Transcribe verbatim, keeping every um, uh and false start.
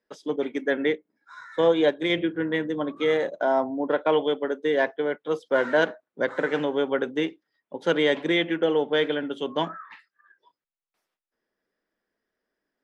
లో దొరికిద్దండి. సో ఈ agri eighty twenty అనేది మనకి మూడు రకాలు ఉపయోగపడుద్ది. యాక్టివ్ వెక్టర్, స్ప్రెడర్, వెక్టర్ కింద ఉపయోగపడుద్ది. ఒకసారి ఈ అగ్రి ఎయిటీ ట్వంటీ ఉపయోగాలు ఏంటో చూద్దాం.